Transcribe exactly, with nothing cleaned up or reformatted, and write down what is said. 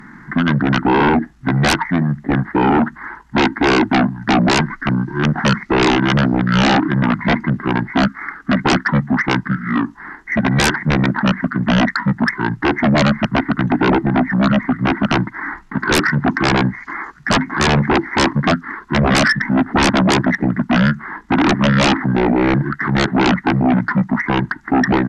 twenty twenty-five, the maximum confirmed that uh, the, the rents can increase by in any one year in the existing tenancy is by two percent a year. So the maximum increase it can do is two percent. That's a really significant development. It's a really significant protection for tenants. It gives tenants that certainty in relation to where the rent is going to be, but every year from now on, it cannot rise by more than two percent for as long